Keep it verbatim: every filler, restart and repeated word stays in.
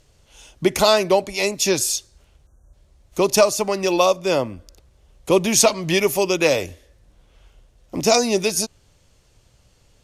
Be kind. Don't be anxious. Go tell someone you love them. Go do something beautiful today. I'm telling you, this is